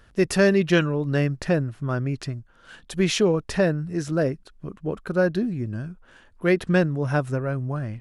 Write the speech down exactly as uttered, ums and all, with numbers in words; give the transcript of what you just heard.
The Attorney-General named ten for my meeting. To be sure, ten is late, but what could I do, you know? Great men will have their own way.